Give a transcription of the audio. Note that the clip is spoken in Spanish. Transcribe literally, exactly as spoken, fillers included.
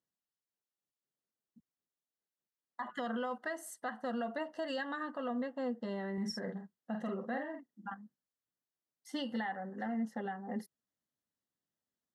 Pastor López, Pastor López quería más a Colombia que, que a Venezuela. Pastor López, ah, sí, claro, la venezolana. él-